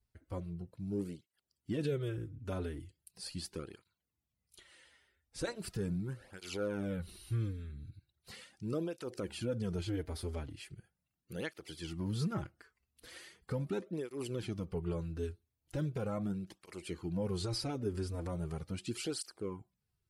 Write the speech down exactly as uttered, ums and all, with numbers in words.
jak Pan Bóg mówi. Jedziemy dalej z historią. Sęk w tym, że hmm, no my to tak średnio do siebie pasowaliśmy. No jak to przecież był znak? Kompletnie różne się to poglądy, temperament, poczucie humoru, zasady, wyznawane wartości, wszystko